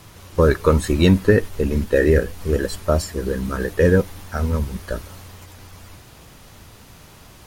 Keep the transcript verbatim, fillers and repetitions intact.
Por consiguiente, el interior y el espacio del maletero han aumentado.